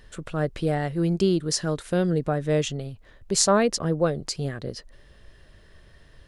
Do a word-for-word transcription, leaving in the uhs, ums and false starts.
replied Pierre, who indeed was held firmly by Virginie. "Besides, I won't," he added.